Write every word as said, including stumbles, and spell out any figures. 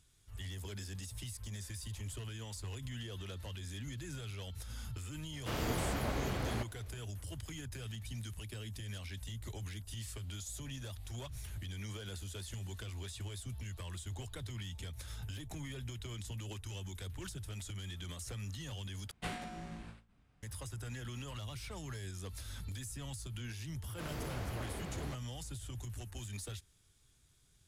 Il est vrai des édifices qui nécessitent une surveillance régulière de la part des élus et des agents. Venir au secours des locataires ou propriétaires victimes de précarité énergétique. Objectif de Solidartois, une nouvelle association au Bocage-Bressuire soutenue par le Secours catholique. Les conviviales d'automne sont de retour à Bocapoul cette fin de semaine et demain samedi. Un rendez-vous mettra cette année à l'honneur la race charolaise. Des séances de gym prénatal pour les futures mamans, c'est ce que propose une sage